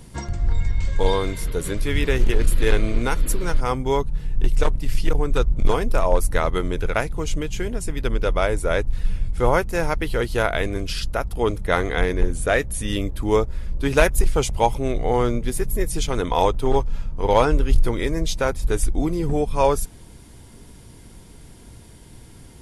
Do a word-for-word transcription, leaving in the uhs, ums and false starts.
Und da sind wir wieder. Hier ist der Nachtzug nach Hamburg. Ich glaube die vierhundertneunte Ausgabe mit Reiko Schmidt. Schön, dass ihr wieder mit dabei seid. Für heute habe ich euch ja einen Stadtrundgang, eine Sightseeing-Tour durch Leipzig versprochen. Und wir sitzen jetzt hier schon im Auto, rollen Richtung Innenstadt, das Uni-Hochhaus.